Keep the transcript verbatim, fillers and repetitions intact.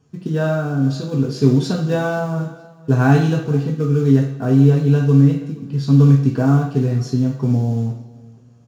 Es que ya, no sé, pues, se usan ya las águilas, por ejemplo, creo que ya hay águilas domésticas que son domesticadas, que les enseñan como